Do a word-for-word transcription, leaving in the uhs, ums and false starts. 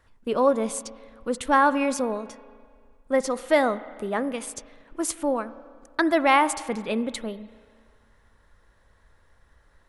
The oldest was twelve years old. Little Phil, the youngest, was four, and the rest fitted in between.